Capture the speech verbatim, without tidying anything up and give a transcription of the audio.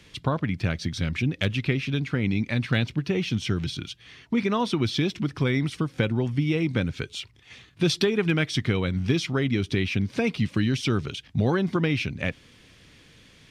property tax exemption, education and training, and transportation services. We can also assist with claims for federal V A benefits. The state of New Mexico and this radio station thank you for your service. More information at